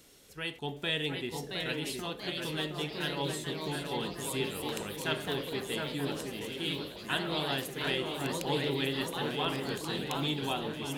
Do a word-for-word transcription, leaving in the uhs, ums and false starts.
Comparing this traditional crypto lending and also two point oh. For example, if we take U S D T, annualized rate is all the way less than one percent. Meanwhile, this